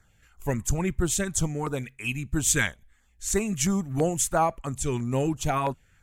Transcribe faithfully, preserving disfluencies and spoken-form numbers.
from twenty percent to more than eighty percent. Saint Jude won't stop until no child